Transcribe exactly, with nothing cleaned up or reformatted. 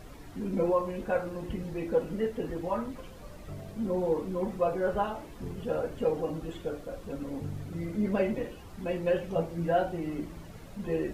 no americano tinbe karne telefon no note bagrada ja chauban diskarta no y mai mes mai mes va de de